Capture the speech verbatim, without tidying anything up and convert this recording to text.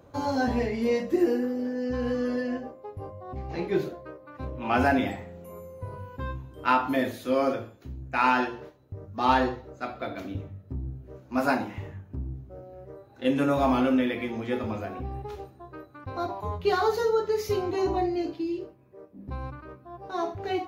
Thank you sir. मजा नहीं आया, आप में सुर ताल बाल सबका कमी है, मजा नहीं आया। इन दोनों का मालूम नहीं, लेकिन मुझे तो मजा नहीं आया। आपको क्या जरूरत है सिंगर बनने की? आपका